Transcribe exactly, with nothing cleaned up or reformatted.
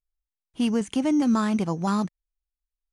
He was given the mind of a wild